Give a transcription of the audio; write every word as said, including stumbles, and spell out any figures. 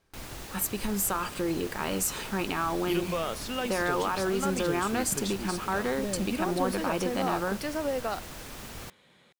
Let's become softer, you guys, right now, when there are a lot of reasons around us to become harder, to become more divided than ever.